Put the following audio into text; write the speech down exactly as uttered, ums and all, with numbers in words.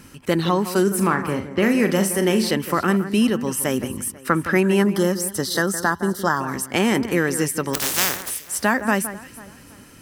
Then Whole Foods Market. They're your destination for unbeatable savings, from premium gifts to show-stopping flowers and irresistible. Start by